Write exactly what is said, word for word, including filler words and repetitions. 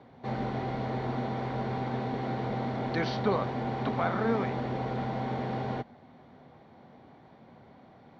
Ты что, тупорылый?